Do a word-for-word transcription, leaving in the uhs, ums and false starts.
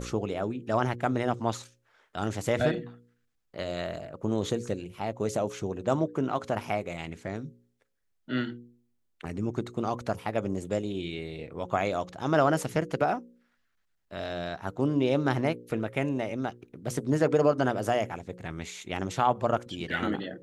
شغلي قوي لو انا هكمل هنا في مصر، لو انا مش هسافر ايوه. آه، اكون وصلت لحاجه كويسه قوي في شغلي. ده ممكن اكتر حاجه يعني، فاهم؟ امم. يعني دي ممكن تكون اكتر حاجه بالنسبه لي واقعيه اكتر. اما لو انا سافرت بقى آه، هكون يا اما هناك في المكان، يا اما بس بنسبه كبيره برضه انا هبقى زيك على فكره، مش يعني مش هقعد بره مش كتير يعني. هكمل انا يعني.